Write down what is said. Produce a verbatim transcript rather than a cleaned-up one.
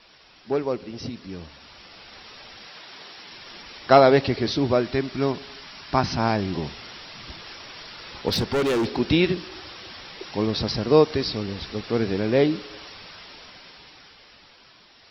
Vuelvo al principio. Cada vez que Jesús va al templo pasa algo. O se pone a discutir con los sacerdotes o los doctores de la ley,